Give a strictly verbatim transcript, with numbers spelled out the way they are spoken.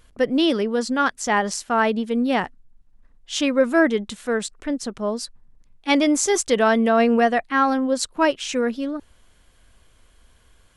But Neely was not satisfied even yet. She reverted to first principles and insisted on knowing whether Alan was quite sure he loved her.